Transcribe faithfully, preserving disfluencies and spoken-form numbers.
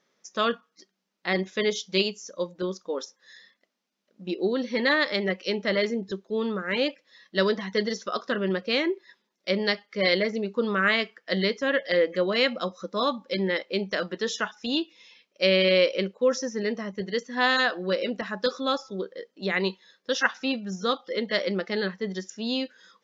start and finish dates of those courses. بيقول هنا انك انت لازم تكون معاك لو انت هتدرس في اكتر من مكان، انك لازم يكون معاك letter جواب او خطاب ان انت بتشرح فيه الكورسز اللي انت هتدرسها وامتى هتخلص، يعني تشرح فيه بالظبط انت المكان اللي هتدرس فيه